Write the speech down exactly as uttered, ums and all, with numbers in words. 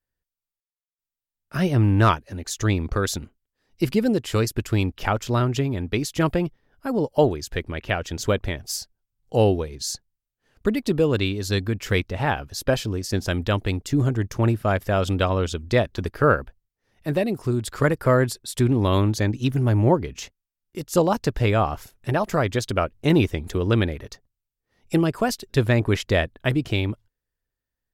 I am not an extreme person. If given the choice between couch lounging and base jumping, I will always pick my couch in sweatpants. Always. Predictability is a good trait to have, especially since I'm dumping two hundred twenty-five thousand dollars of debt to the curb. And that includes credit cards, student loans, and even my mortgage. It's a lot to pay off, and I'll try just about anything to eliminate it. In my quest to vanquish debt, I became